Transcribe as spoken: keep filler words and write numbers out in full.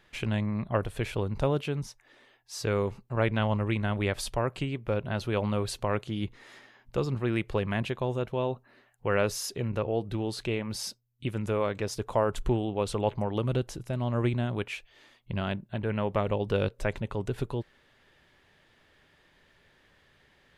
mentioning artificial intelligence. So right now on Arena we have Sparky, but as we all know, Sparky doesn't really play Magic all that well, whereas in the old Duels games, even though I guess the card pool was a lot more limited than on Arena, which, you know, I, I don't know about all the technical difficulties.